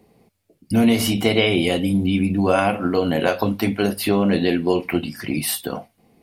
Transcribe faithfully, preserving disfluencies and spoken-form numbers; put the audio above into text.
Non esiterei ad individuarlo nella contemplazione del volto di Cristo.